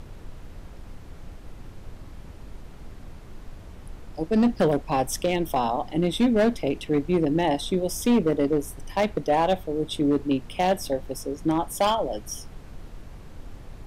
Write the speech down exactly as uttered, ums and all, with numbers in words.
Open the PillarPod scan file, and as you rotate to review the mesh, you will see that it is the type of data for which you would need C A D surfaces, not solids.